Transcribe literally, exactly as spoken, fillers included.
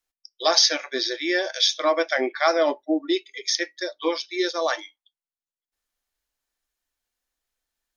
La cerveseria es troba tancada al públic excepte dos dies a l'any.